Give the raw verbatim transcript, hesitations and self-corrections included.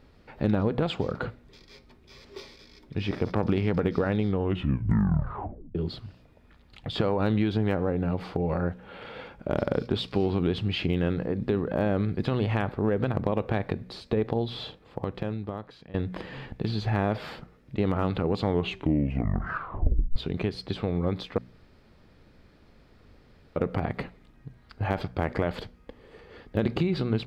And now it does work. As you can probably hear by the grinding noise. So I'm using that right now for uh, the spools of this machine, and it, the, um, it's only half a ribbon. I bought a pack at Staples for ten bucks, and this is half the amount I was on those spools. So in case this one runs dry, got a pack, half a pack left. Now the keys on this